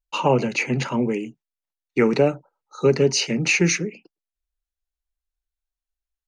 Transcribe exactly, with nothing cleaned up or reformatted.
泡的全长为，有的喝得前吃水。